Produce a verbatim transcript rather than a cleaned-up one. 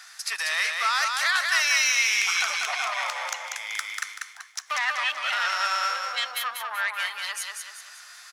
Today by Kathy. Kathy, in from Oregon.